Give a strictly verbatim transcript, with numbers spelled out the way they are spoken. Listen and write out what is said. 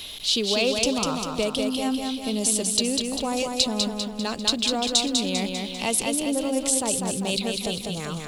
She waved him off, begging him in a subdued, quiet tone not to draw too near, as any little excitement made her faint now.